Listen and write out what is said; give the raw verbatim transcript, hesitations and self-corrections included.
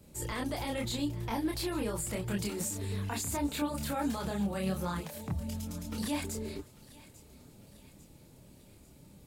And the energy and materials they produce are central to our modern way of life. Yet,